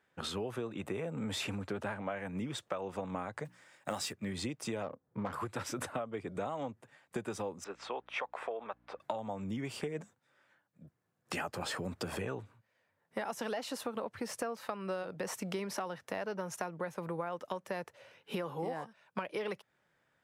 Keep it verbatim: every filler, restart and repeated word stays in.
Zoveel ideeën, misschien moeten we daar maar een nieuw spel van maken. En als je het nu ziet, ja, maar goed dat ze dat hebben gedaan, want dit is al zit zo chockvol met allemaal nieuwigheden. Ja, het was gewoon te veel. Ja, als er lijstjes worden opgesteld van de beste games aller tijden, dan staat Breath of the Wild altijd heel hoog. Ja. Maar eerlijk,